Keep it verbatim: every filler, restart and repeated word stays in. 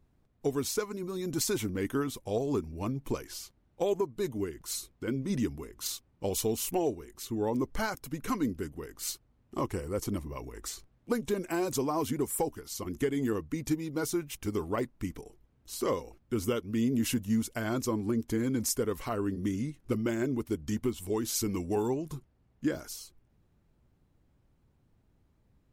Over seventy million decision makers all in one place. All the big wigs, then medium wigs. Also small wigs who are on the path to becoming big wigs. Okay, that's enough about wigs. LinkedIn Ads allows you to focus on getting your B two B message to the right people. So, does that mean you should use ads on LinkedIn instead of hiring me, the man with the deepest voice in the world? Yes.